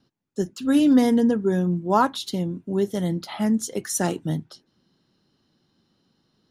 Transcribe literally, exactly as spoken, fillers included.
The three men in the room watched him with an intense excitement.